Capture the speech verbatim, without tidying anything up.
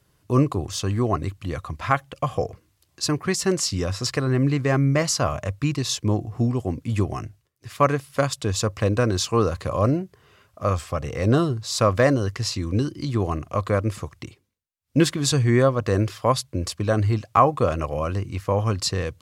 undgås, så jorden ikke bliver kompakt og hård. Som Chris han siger, så skal der nemlig være masser af bitte små hulrum i jorden. For det første, så planternes rødder kan ånde, og for det andet, så vandet kan sive ned i jorden og gøre den fugtig. Nu skal vi så høre, hvordan frosten spiller en helt afgørende rolle i forhold til at